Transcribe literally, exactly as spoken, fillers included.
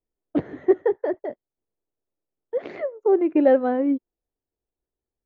Sonic el armadillo.